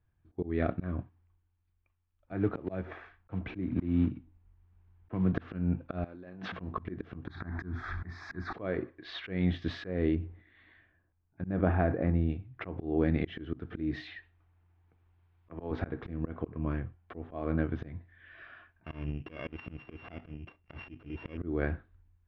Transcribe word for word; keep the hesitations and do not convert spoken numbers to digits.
where we're at now. I look at life completely from a different uh, lens, from a completely different perspective. It's, it's quite strange to say. I never had any trouble or any issues with the police. I've always had a clean record on my profile and everything. And uh, ever since this happened, I see police everywhere.